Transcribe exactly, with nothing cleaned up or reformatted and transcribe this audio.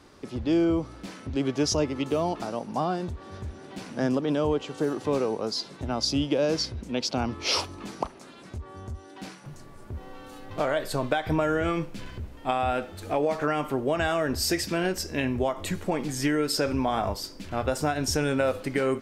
If you do, leave a dislike. If you don't, I don't mind. And let me know what your favorite photo was. And I'll see you guys next time. All right, so I'm back in my room. Uh, I walked around for one hour and six minutes and walked two point zero seven miles. Now, if that's not incentive enough to go